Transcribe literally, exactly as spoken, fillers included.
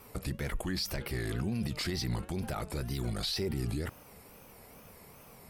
Per questa che è l'undicesima puntata di una serie di